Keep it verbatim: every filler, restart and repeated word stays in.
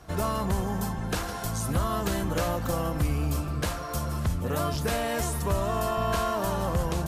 Дому з Новим роком і Рождеством.